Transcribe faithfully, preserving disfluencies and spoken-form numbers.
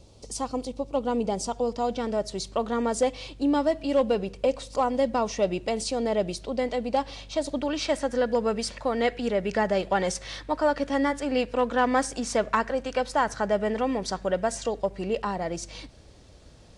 სახელმწიფო პროგრამიდან საყოველთაო ჯანდაცვის პროგრამაზე იმავე პირობებით ექვს წლამდე ბავშვები, პენსიონერები, სტუდენტები და შეზღუდული შესაძლებლობების მქონე პირები გადაიყვანეს. მოქალაქეთა ნაწილი პროგრამას ისევ აკრიტიკებს და აცხადებენ, რომ მომსახურება სრულყოფილი არ არის.